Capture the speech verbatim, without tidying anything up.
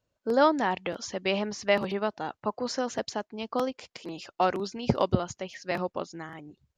Leonardo se během svého života pokusil sepsat několik knih o různých oblastech svého poznání.